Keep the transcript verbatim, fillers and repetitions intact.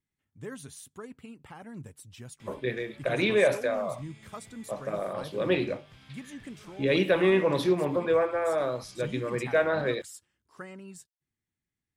Desde el Caribe hasta, hasta Sudamérica. Y ahí también he conocido un montón de bandas latinoamericanas de,